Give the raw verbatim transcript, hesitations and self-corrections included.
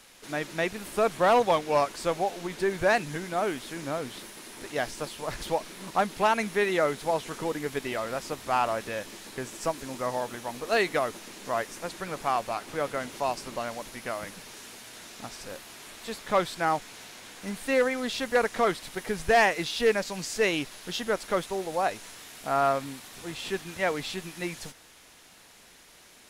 Maybe, maybe the third rail won't work, so what will we do then? Who knows? Who knows? But yes, that's what, that's what... I'm planning videos whilst recording a video. That's a bad idea, because something will go horribly wrong. But there you go. Right, let's bring the power back. We are going faster than I want to be going. That's it. Just coast now. In theory, we should be able to coast, because there is Sheerness on sea. We should be able to coast all the way. Um, we shouldn't... Yeah, we shouldn't need to...